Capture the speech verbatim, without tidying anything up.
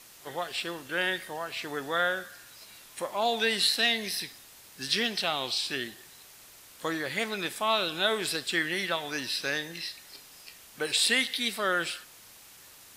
for what she will drink, for what she will wear. For all these things the Gentiles seek. For your heavenly Father knows that you need all these things. But seek ye first